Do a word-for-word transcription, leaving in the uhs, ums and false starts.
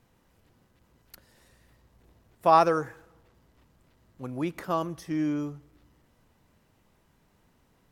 Father, when we come to